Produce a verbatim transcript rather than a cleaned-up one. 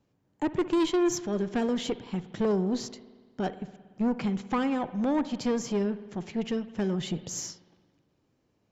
Applications for the fellowship have closed, but if you can find out more details here for future fellowships.